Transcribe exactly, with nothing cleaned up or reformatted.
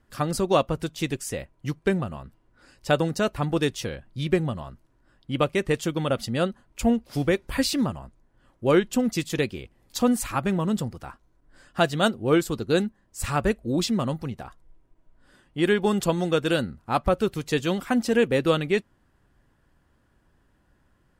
강서구 아파트 취득세 육백만 원, 자동차 담보대출 이백만 원, 이 밖에 대출금을 합치면 총 구백팔십만 원, 월 총 지출액이 천사백만 원 정도다. 하지만 월 소득은 사백오십만 원 뿐이다. 이를 본 전문가들은 아파트 두 채 중 한 채를 매도하는 게